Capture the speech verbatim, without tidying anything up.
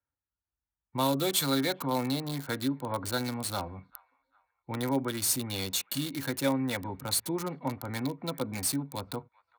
Молодой человек в волнении ходил по вокзальному залу. У него были синие очки, и хотя он не был простужен, он поминутно подносил платок